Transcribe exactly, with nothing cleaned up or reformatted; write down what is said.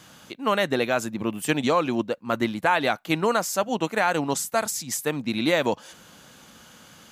non è delle case di produzione di Hollywood, ma dell'Italia, che non ha saputo creare uno star system di rilievo.